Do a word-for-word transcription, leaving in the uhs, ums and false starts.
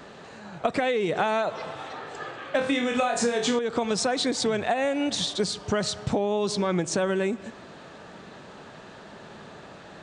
Okay, uh, if you would like to draw your conversations to an end, just press pause momentarily.